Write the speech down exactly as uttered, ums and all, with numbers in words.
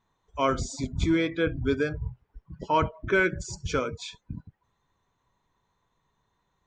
or situated within Hordkirk's church.